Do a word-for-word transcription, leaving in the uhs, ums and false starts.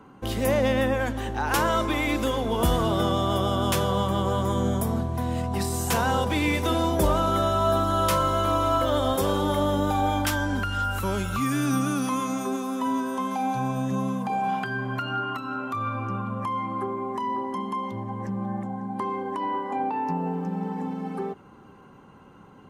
Care, I'll be the one. Yes, I'll be the one for you.